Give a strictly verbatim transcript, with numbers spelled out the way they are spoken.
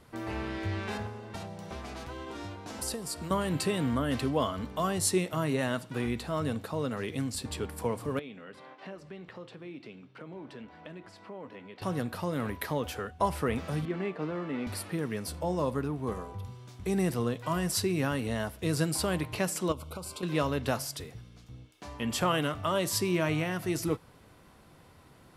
Since nineteen ninety-one, I C I F, the Italian Culinary Institute for Foreigners, has been cultivating, promoting and exporting Italian culinary culture, offering a unique learning experience all over the world. In Italy, I C I F is inside the castle of Castiglione d'Asti. In China, I C I F is located